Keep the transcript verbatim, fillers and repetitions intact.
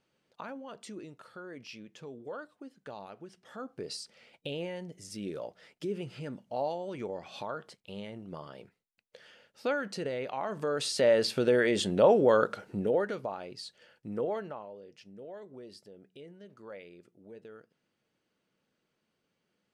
I want to encourage you to work with God with purpose and zeal, giving Him all your heart and mind. Third, today, our verse says, "For there is no work, nor device, nor knowledge, nor wisdom in the grave whither